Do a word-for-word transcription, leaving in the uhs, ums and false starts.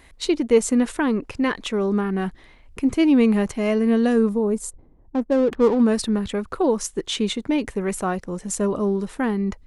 She did this in a frank, natural manner, continuing her tale in a low voice, as though it were almost a matter of course that she should make the recital to so old a friend.